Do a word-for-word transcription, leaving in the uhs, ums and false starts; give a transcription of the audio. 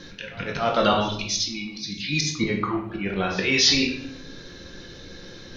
interpretata da moltissimi musicisti e gruppi irlandesi,